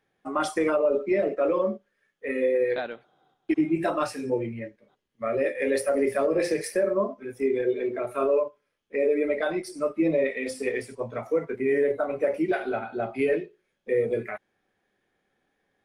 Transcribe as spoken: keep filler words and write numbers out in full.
más pegado al pie, al talón, eh, claro. y limita más el movimiento, ¿vale? El estabilizador es externo, es decir, el, el calzado eh, de Biomechanics no tiene ese, ese contrafuerte, tiene directamente aquí la, la, la piel eh, del calzado.